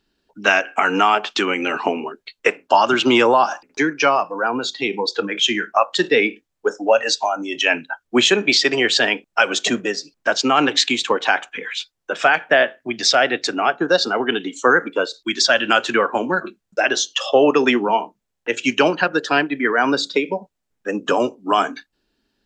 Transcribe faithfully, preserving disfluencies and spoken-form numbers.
that are not doing their homework. It bothers me a lot. Your job around this table is to make sure you're up to date with what is on the agenda. We shouldn't be sitting here saying, I was too busy. That's not an excuse to our taxpayers. The fact that we decided to not do this, and now we're going to defer it because we decided not to do our homework, that is totally wrong. If you don't have the time to be around this table, then don't run.